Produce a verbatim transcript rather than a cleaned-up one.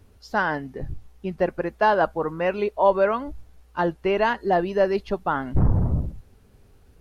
Sand, interpretada por Merle Oberon, altera la vida de Chopin.